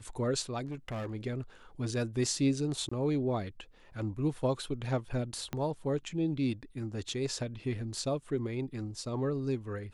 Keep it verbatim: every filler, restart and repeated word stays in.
Of course, like the ptarmigan, was that this season snowy white, and Blue Fox would have had small fortune indeed in the chase had he himself remained in summer livery.